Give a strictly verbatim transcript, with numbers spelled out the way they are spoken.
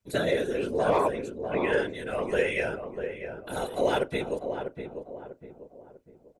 tell you, there's a lot of things going on. You know, they, uh, they, uh, a lot of people, a lot of people, a lot of people, a lot of people.